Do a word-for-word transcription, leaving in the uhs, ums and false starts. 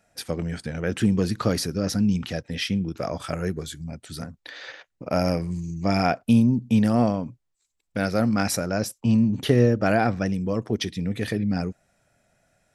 اتفاقی میفته، ولی تو این بازی کایسدو اصلا نیمکت نشین بود و آخرهای بازی اومد تو زمین و این اینا به نظر مسئله است. این که برای اولین بار پوچتینو که خیلی معروف